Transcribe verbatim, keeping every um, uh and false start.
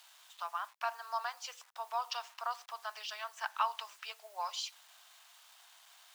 W pewnym momencie z pobocza wprost pod nadjeżdżające auto wbiegł łoś.